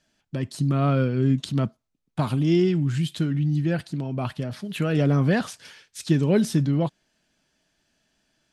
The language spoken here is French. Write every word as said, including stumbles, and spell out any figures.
bah, qui m'a euh, qui m'a parlé ou juste l'univers qui m'a embarqué à fond, tu vois. Et à l'inverse, ce qui est drôle, c'est de voir